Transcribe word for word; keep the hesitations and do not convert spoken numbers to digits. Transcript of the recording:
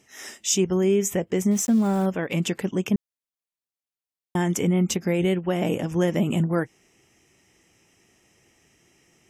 She believes that business and love are intricately connected and an integrated way of living and working.